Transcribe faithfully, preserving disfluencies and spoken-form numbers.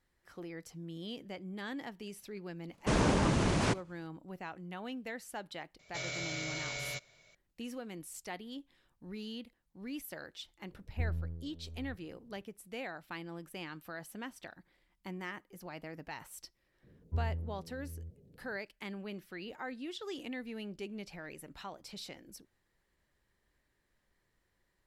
clear to me that none of these three women ever walked into a room without knowing their subject better than anyone else. These women study, read, research, and prepare for each interview like it's their final exam for a semester, and that is why they're the best. But Walters, Couric, and Winfrey are usually interviewing dignitaries and politicians.